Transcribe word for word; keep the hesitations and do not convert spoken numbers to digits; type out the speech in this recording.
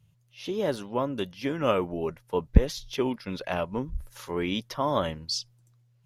She has won the Juno Award for Best Children's Album three times.